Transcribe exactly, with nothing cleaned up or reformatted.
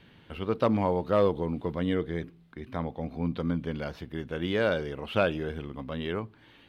Nosotros estamos abocados con un compañero que, que estamos conjuntamente en la Secretaría de Rosario, es el compañero,